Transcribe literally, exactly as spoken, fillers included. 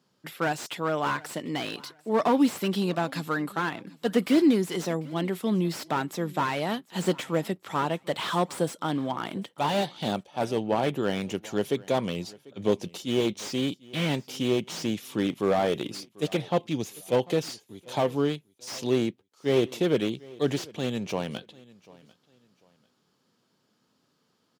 for us to relax at night. We're always thinking about covering crime. But the good news is our wonderful new sponsor, Viia, has a terrific product that helps us unwind. Viia Hemp has a wide range of terrific gummies of both the T H C and T H C-free varieties. They can help you with focus, recovery, sleep, creativity, or just plain enjoyment.